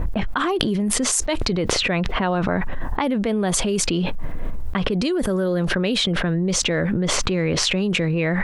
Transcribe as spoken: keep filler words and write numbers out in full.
If I'd even suspected its strength, however, I'd have been less hasty. I could do with a little information from Mister Mysterious Stranger here.